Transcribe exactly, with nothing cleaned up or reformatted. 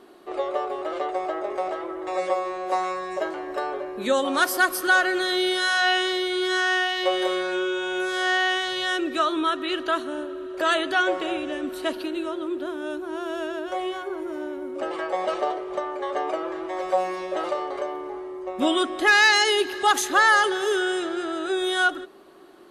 Yolma saçlarını yolma bir daha, qaydan deyiləm, çəkil yolumdan. Bulut tək boşalır